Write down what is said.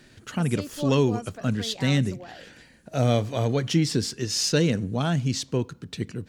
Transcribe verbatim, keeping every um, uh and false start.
trying to get a flow of understanding of uh, what Jesus is saying, why he spoke a particular